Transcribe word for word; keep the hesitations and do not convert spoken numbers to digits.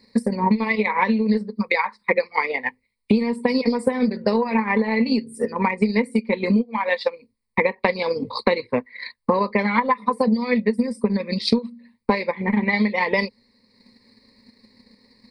بس إن هم يعلّوا نسبة مبيعات في حاجة معيّنة، في ناس تانية مثلًا بتدوّر على leads إن هم عايزين ناس يكلموهم علشان حاجات تانية مختلفة، فهو كان على حسب نوع الbusiness كنا بنشوف طيب إحنا هنعمل إعلان